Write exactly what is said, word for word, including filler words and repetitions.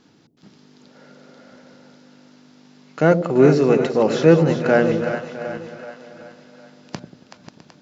как вызвать волшебный камень?